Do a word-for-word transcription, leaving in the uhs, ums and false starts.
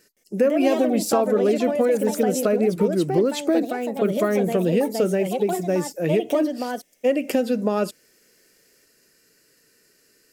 Then we have the resolver laser pointer that's going to slightly improve your bullet spread when firing from the hip, so that makes a nice uh, hit point. And it comes with mods